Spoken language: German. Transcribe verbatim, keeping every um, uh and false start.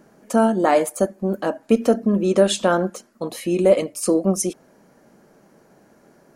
Arbeiter leisteten erbitterten Widerstand und viele entzogen sich